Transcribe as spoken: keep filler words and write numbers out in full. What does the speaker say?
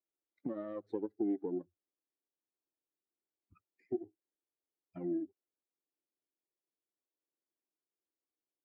ما اتشرفت بيك والله. حبيبي.